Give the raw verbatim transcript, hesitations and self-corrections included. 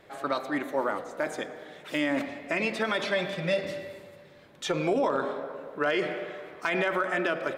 for about three to four rounds. That's it. And anytime I try and commit to more, right, I never end up